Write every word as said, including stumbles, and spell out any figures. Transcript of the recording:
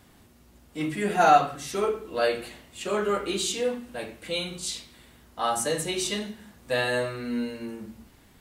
If you have short like shoulder issue like pinch uh, sensation, then